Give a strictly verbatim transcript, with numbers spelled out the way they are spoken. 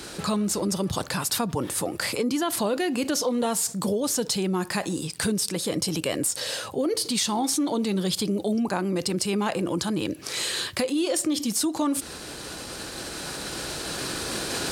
Willkommen zu unserem Podcast Verbundfunk. In dieser Folge geht es um das große Thema K I, künstliche Intelligenz, und die Chancen und den richtigen Umgang mit dem Thema in Unternehmen. K I ist nicht die Zukunft.